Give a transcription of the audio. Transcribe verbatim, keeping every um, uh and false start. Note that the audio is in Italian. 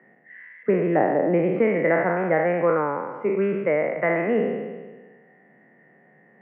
Quindi la, le vicende della famiglia vengono seguite dall'inizio.